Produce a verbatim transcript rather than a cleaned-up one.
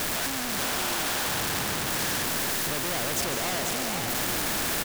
Yeah, that's good. All right.